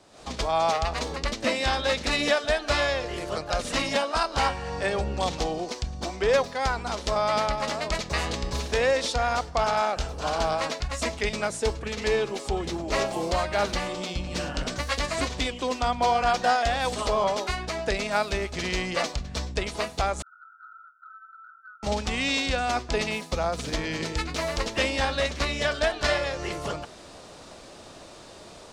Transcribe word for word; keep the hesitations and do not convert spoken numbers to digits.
Tem alegria, lelê, tem fantasia, lalá, é um amor, o meu carnaval. Deixa para lá, se quem nasceu primeiro foi o ovo ou a galinha. Se o pinto namorada é o sol, tem alegria, tem fantasia, harmonia, tem prazer. Tem alegria, lelê, tem fantasia.